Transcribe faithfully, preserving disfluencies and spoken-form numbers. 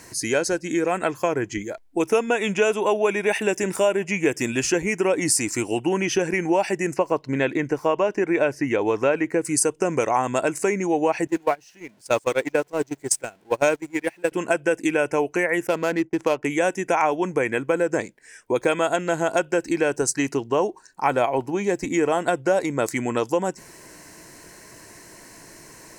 سياسة إيران الخارجية. وتم إنجاز أول رحلة خارجية للشهيد رئيسي في غضون شهر واحد فقط من الانتخابات الرئاسية، وذلك في سبتمبر عام ألفين وواحد وعشرين. سافر إلى طاجيكستان، وهذه رحلة أدت إلى توقيع ثمان اتفاقيات تعاون بين البلدين، وكما أنها أدت إلى تسليط الضوء على عضوية إيران الدائمة في منظمة